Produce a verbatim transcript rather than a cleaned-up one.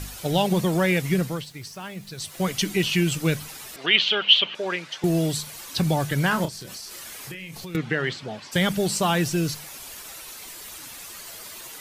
along with an array of university scientists, point to issues with research supporting tools to mark analysis. They include very small sample sizes,